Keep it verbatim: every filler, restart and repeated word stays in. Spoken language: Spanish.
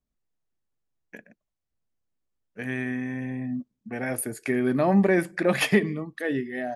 Eh, verás, es que de nombres creo que nunca llegué a,